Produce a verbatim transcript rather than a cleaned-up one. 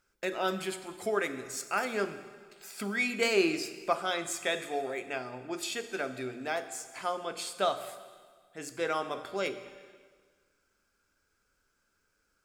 and I'm just recording this. I am three days behind schedule right now with shit that I'm doing. That's how much stuff has been on my plate.